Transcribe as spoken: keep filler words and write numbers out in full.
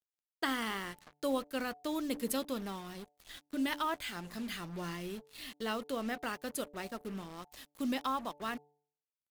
แต่ตัวกระตุ้นเนี่ยคือเจ้าตัวน้อยคุณแม่อ้อถามคำถามไว้แล้วตัวแม่ปลาก็จดไว้กับคุณหมอคุณแม่อ้อบอกว่า